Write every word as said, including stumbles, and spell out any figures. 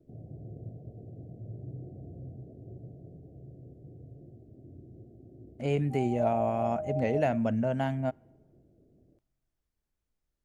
Em thì ờ, em nghĩ là mình nên ăn